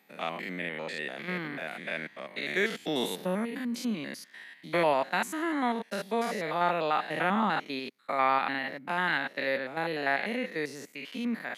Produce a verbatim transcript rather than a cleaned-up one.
uh, Universal mm. and then uh, Story continues. Joo, tässä on ollut tässä vuosien varrella dramatiikkaa näiden päänäyttelijöiden välillä, erityisesti Kim